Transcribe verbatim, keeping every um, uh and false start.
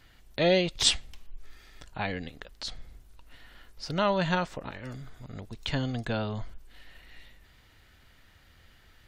eight, iron ingot. So now we have four iron, and we can go